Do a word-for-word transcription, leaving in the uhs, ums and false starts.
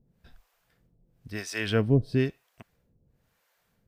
Desejo a você